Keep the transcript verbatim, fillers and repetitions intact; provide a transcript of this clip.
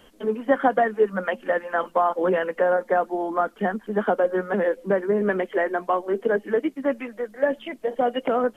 Yəni bizə xəbər verməməkləri ilə bağlı, yəni qərar qəbul olunarkən bizə xəbər verməməkləri ilə bağlı etiraz elədik. Bizə bildirdilər ki, vəsait